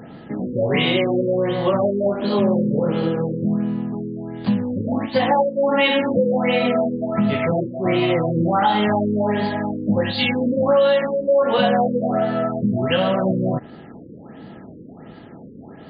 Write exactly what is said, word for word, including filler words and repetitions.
Tell me when you don't feel why I was, but you would well.